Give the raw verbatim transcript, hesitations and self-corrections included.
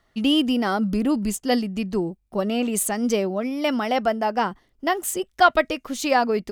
ಇಡೀ ದಿನ ಬಿರು ಬಿಸ್ಲಲ್ಲಿದ್ದಿದ್ದು ಕೊನೇಲಿ ಸಂಜೆ ಒಳ್ಳೆ ಮಳೆ ಬಂದಾಗ ನಂಗ್ ಸಿಕ್ಕಾಪಟ್ಟೆ ಖುಷಿ ಆಗೋಯ್ತು.